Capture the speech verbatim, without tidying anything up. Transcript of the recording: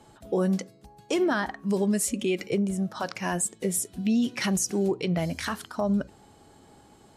Und immer, worum es hier geht in diesem Podcast, ist, wie kannst du in deine Kraft kommen?